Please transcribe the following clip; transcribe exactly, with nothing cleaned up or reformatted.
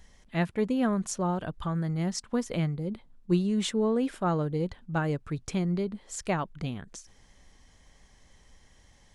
After the onslaught upon the nest was ended, we usually followed it by a pretended scalp dance.